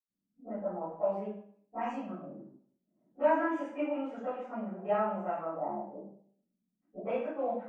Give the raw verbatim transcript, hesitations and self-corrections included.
метаморфози тази година. Но аз знам със сигурност, защото съм видяла назад във времето. И тъй като